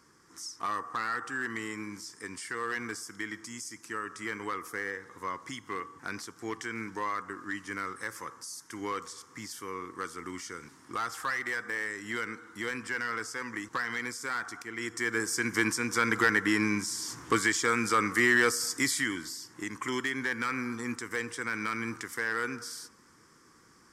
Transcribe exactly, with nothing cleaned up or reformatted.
Our priority remains ensuring the stability, security, and welfare of our people and supporting broad regional efforts towards peaceful resolution. Last Friday at the U N, U N General Assembly, Prime Minister articulated Saint Vincent and the Grenadines' positions on various issues, including the non-intervention and non-interference